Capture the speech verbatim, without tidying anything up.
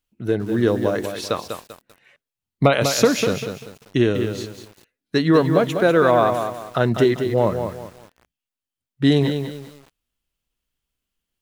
than real life self. My assertion is that you are much better off on date one being